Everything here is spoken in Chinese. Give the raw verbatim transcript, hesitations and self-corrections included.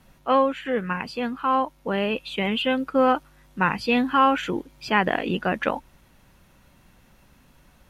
欧氏马先蒿为玄参科马先蒿属下的一个种。